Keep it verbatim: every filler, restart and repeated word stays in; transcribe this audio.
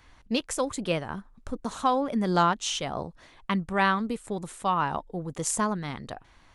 Mix all together, put the whole in the large shell, and brown before the fire or with the salamander.